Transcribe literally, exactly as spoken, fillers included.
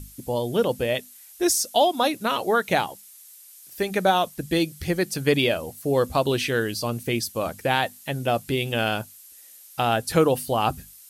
people a little bit, this all might not work out. Think about the big pivot to video for publishers on Facebook. That ended up being a, a total flop.